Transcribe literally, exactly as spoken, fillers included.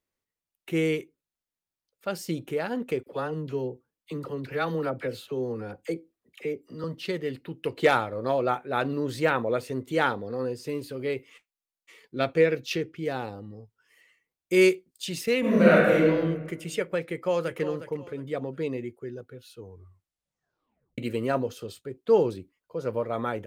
Che fa sì che anche quando incontriamo una persona e che non c'è del tutto chiaro, no, la la annusiamo, la sentiamo, no, nel senso che la percepiamo e ci sembra che non che ci sia qualche cosa che non comprendiamo bene di quella persona. Diveniamo sospettosi. Cosa vorrà mai